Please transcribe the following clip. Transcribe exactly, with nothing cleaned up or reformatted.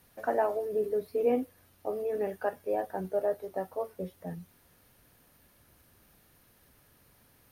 Milaka lagun bildu ziren Omnium elkarteak antolatutako festan.